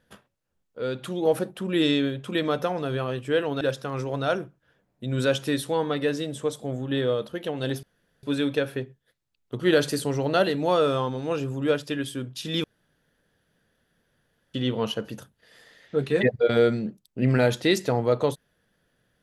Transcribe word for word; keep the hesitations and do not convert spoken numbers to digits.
Euh, tout, en fait, tous les, tous les matins, on avait un rituel. On allait acheter un journal. Il nous achetait soit un magazine, soit ce qu'on voulait, euh, truc, et on allait se poser au café. Donc lui, il a acheté son journal, et moi, euh, à un moment, j'ai voulu acheter le, ce petit livre, petit livre, un chapitre. Ok. Et, euh, il me l'a acheté, c'était en vacances.